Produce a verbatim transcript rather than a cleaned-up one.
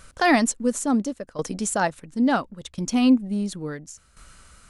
Clarence with some difficulty deciphered the note which contained these words: